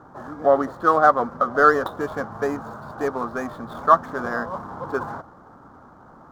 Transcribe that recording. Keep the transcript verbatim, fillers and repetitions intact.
while we still have a, a very efficient phase stabilization structure there to